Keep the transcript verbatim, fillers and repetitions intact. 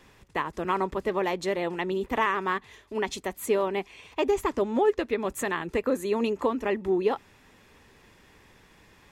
dato, no? Non potevo leggere una mini trama, una citazione, ed è stato molto più emozionante così, un incontro al buio.